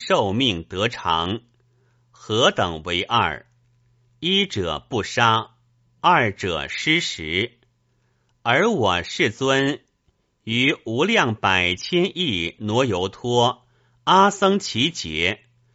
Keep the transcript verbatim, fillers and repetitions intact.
受命得偿。何等为二？一者不杀，二者失时。而我世尊于无量百千亿挪游托阿僧祇劫